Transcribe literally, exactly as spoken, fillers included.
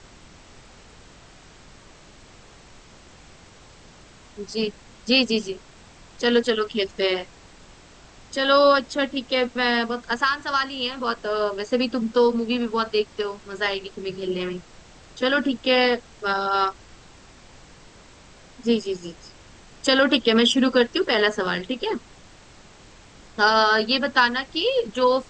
जी जी जी जी। चलो चलो खेलते हैं। चलो अच्छा ठीक है, मैं बहुत आसान सवाल ही है बहुत, अ, वैसे भी तुम तो मूवी भी बहुत देखते हो, मजा आएगी तुम्हें खेलने में। चलो ठीक है। अ, जी जी जी। चलो ठीक है, मैं शुरू करती हूँ, पहला सवाल ठीक है। अ, ये बताना कि जो